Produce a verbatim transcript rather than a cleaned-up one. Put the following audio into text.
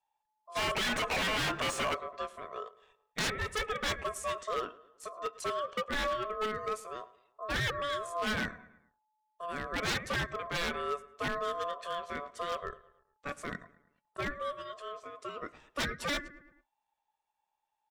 So we can play this song differently. And we're taking back in C T, so the two people in the room listening, that means now. You know, what I'm talking about is, don't leave any dreams on the table. That's all. Don't leave any dreams on the table. Don't touch